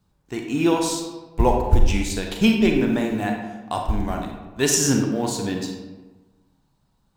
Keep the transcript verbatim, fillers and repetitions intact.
the E O S block producer, keeping the mainnet up and running. This is an awesome interview.